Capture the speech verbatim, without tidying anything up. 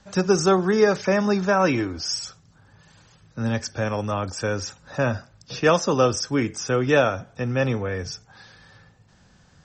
to the Zarya family values. In the next panel, Nog says, Heh, she also loves sweets, so yeah, in many ways.